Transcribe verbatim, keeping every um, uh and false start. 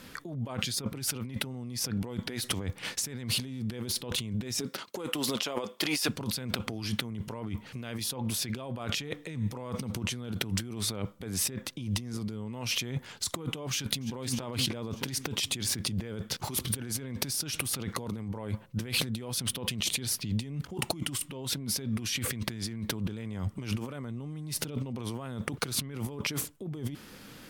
обаче са при сравнително нисък брой тестове – седем хиляди деветстотин и десет, което означава трийсет процента положителни проби. Най-висок до сега обаче е броят на починалите от вируса – петдесет и един за денонощие, с което общият им брой става хиляда триста четирийсет и девет. Хоспитализираните също са рекорден брой – две хиляди осемстотин четирийсет и един, от които сто и осемдесет души в интензивните отделения. Междувременно министърът на образованието Красимир Вълчев обяви